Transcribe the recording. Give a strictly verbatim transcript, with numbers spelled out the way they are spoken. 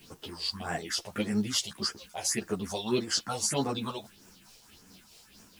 daqueles mais propagandísticos acerca do valor e expansão da língua no